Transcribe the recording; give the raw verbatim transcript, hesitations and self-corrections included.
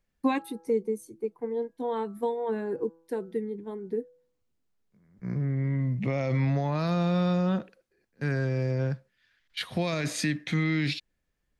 Toi, tu t'es décidé combien de temps avant euh, octobre deux mille vingt-deux? Hmm, bah moi, euh, je crois assez peu.